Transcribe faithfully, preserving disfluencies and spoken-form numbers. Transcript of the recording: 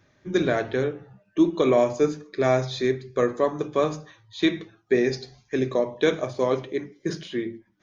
In the latter, two Colossus-class ships performed the first ship-based helicopter assault in history.